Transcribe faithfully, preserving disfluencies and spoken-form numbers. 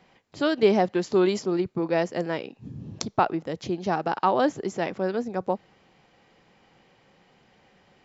So they have to slowly slowly progress and like keep up with the change ah but ours is like for example Singapore